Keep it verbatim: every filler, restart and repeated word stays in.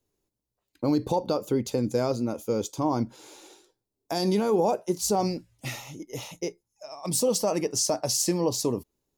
when we popped up through ten thousand that first time. And you know what? It's um, it, I'm sort of starting to get the, a similar sort of